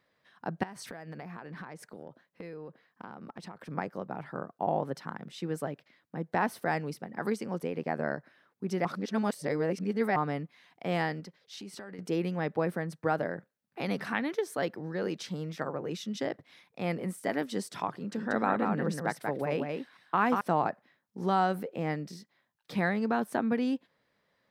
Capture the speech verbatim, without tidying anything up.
a best friend that I had in high school who um, I talked to Michael about her all the time. She was like my best friend. We spent every single day together. We did a relationship common, and she started dating my boyfriend's brother. And it kind of just like really changed our relationship. And instead of just talking to her about it in a respectful way, I thought love and caring about somebody